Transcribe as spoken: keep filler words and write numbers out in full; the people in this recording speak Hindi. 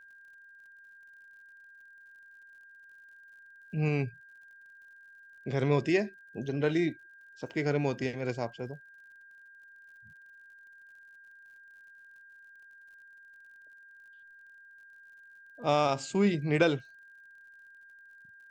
हम्म। घर में होती है जनरली, सबके घर में होती है मेरे हिसाब से तो। आ, सुई, निडल।